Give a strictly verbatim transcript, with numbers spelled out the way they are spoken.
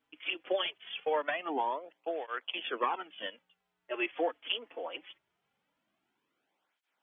Two points for Magnalong for Keisha Robinson. It'll be fourteen points.